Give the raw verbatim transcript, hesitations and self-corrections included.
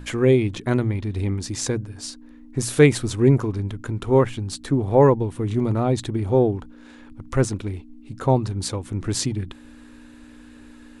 Rage animated him as he said this. His face was wrinkled into contortions too horrible for human eyes to behold, but presently he calmed himself and proceeded.